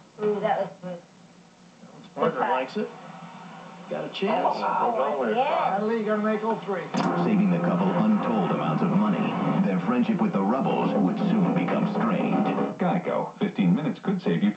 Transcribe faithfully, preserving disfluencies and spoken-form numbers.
Ooh, that was good. His partner likes it. Got a chance. Oh, oh, yeah. Natalie, you gotta make all three. Saving the couple untold amounts of money. Their friendship with the Rubbles would soon become strained. Geico. fifteen minutes could save you